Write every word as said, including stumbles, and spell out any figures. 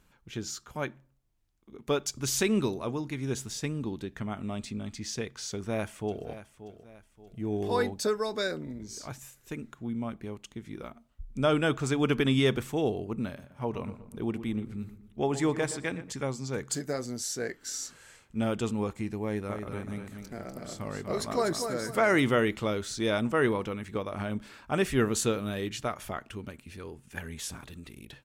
which is quite... But the single, I will give you this, the single did come out in nineteen ninety-six, so therefore, therefore, therefore your... Point to Robbins! I think we might be able to give you that. No, no, because it would have been a year before, wouldn't it? Hold on. It would have been even... What was your guess again? two thousand six? two thousand six. No, it doesn't work either way, that, I don't think. Uh, Sorry about that. It was close, though. Very, very close, yeah, and very well done if you got that home. And if you're of a certain age, that fact will make you feel very sad indeed.